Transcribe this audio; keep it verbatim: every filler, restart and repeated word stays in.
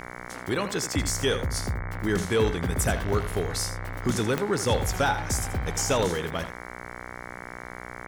We don't just teach skills, we are building the tech workforce who deliver results fast, accelerated by